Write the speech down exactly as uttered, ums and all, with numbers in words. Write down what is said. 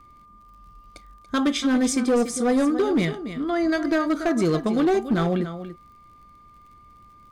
Обычно она сидела в своем доме, но иногда выходила погулять на улицу.